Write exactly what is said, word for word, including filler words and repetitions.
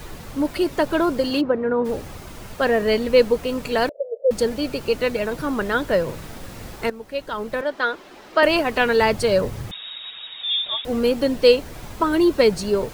मूंखे तकड़ो दिल्ली वञणो हो, पर रेलवे बुकिंग क्लर्क मूंखे जल्दी टिकट ॾियण खां मना कयो ऐं मूंखे काउंटर तां परे हटण लाइ चयो। उमेदुनि ते पाणी पइजी वियो।